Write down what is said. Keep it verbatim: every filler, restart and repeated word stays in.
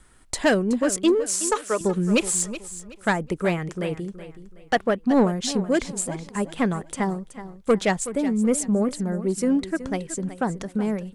tone was insufferable, miss, cried the grand lady. But what more she would have said I cannot tell, for just then Miss Mortimer resumed her place in front of Mary,